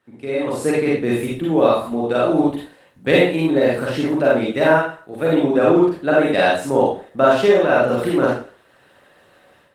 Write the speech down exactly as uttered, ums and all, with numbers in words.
כן, עוסקת בפיתוח מודעות בין אם לחשיבות המידע ובין אם מודעות למידע עצמו. באשר לדרכים